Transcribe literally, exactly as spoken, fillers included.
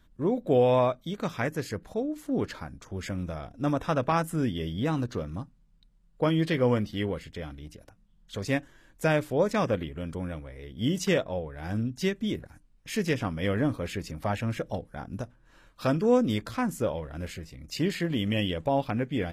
如果一个孩子是剖腹产出生的，那么他的八字也一样的准吗？关于这个问题，我是这样理解的。首先，在佛教的理论中认为，一切偶然皆必然，世界上没有任何事情发生是偶然的。很多你看似偶然的事情，其实里面也包含着必然